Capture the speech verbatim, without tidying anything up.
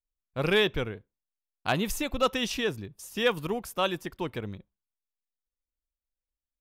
рэперы. Они все куда-то исчезли. Все вдруг стали тиктокерами.